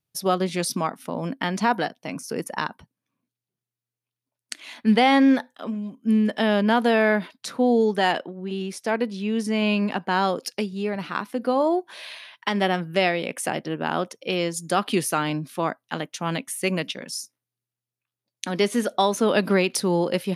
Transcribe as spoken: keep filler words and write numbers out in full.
as well as your smartphone and tablet thanks to its app. Then um, another tool that we started using about a year and a half ago, and that I'm very excited about, is DocuSign for electronic signatures. Now, this is also a great tool if you